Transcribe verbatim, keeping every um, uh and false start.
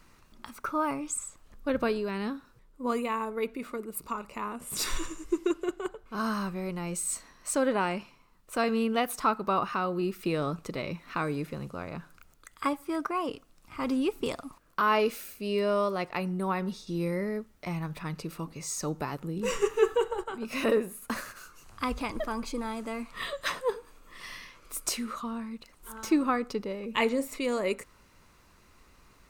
Of course. What about you, Anna? Well, yeah, right before this podcast. Ah, very nice. So did I. So, I mean, let's talk about how we feel today. How are you feeling, Gloria? I feel great. How do you feel? I feel like I know I'm here and I'm trying to focus so badly because I can't function either. It's too hard. It's uh, too hard today. I just feel like